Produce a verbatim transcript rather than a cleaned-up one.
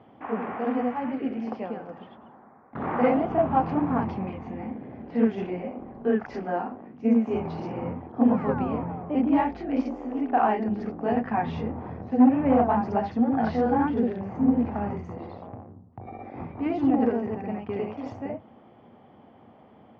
kurdukları yatay bir ilişki alanıdır. Devlet ve patron hakimiyetine, türcülüğe, ırkçılığa, cinsiyetçiliğe, homofobiye ve diğer tüm eşitsizlik ve ayrımcılıklara karşı sömürü ve yabancılaşmanın aşağıdan çözülmesinin ifadesidir. Bir cümlede özetlemek gerekirse,